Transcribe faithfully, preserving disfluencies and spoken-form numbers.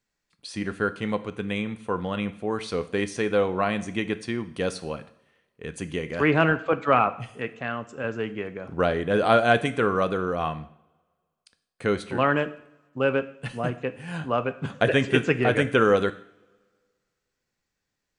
Cedar Fair came up with the name for Millennium Force, so if they say that Orion's a Giga two, guess what? It's a Giga. three hundred foot drop, it counts as a Giga. Right. I, I think there are other um, coasters. Learn it, live it, like it, love it. I think that, it's a Giga. I think there are other